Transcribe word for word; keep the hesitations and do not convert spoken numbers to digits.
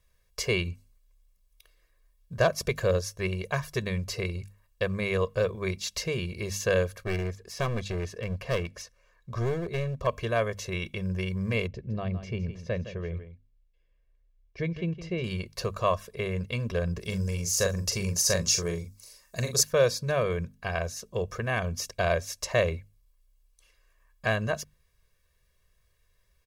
Tea. That's because the afternoon tea, a meal at which tea is served with sandwiches and cakes, grew in popularity in the mid-nineteenth century. Drinking tea took off in England in the seventeenth century, and it was first known as, or pronounced as, tay. And that's